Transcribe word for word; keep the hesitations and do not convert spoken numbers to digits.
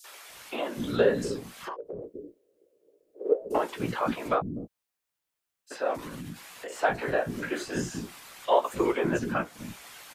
Endless. I'm going to be talking about some a sector that produces all the food in this country.